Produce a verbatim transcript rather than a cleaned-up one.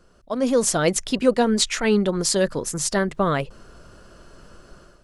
On the hillsides, keep your guns trained on the circles and stand by.